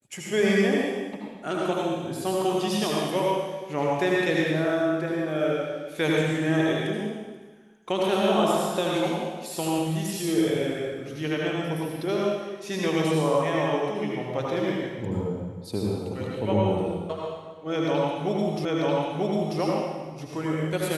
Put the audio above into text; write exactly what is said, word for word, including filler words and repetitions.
Tu peux aimer incon- sans condition, tu vois. Genre, t'aimes quelqu'un, t'aimes euh, faire du bien et tout. Contrairement à certains gens qui sont vicieux, euh, je dirais même profiteurs, s'ils ne reçoivent rien en retour, ils vont pas t'aimer. Ouais, c'est vrai, t'as Ouais, totalement raison. donc, ouais, donc, beaucoup, de- ouais, donc, beaucoup de gens, je connais personnellement.